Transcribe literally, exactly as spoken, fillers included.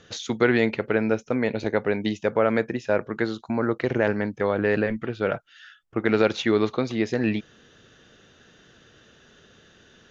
súper bien que aprendas también, o sea, que aprendiste a parametrizar, porque eso es como lo que realmente vale de la impresora, porque los archivos los consigues en línea